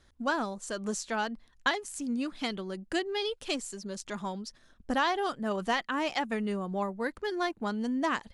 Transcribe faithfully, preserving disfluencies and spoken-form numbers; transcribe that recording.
"Well," said Lestrade, "I've seen you handle a good many cases, Mister Holmes, but I don't know that I ever knew a more workmanlike one than that.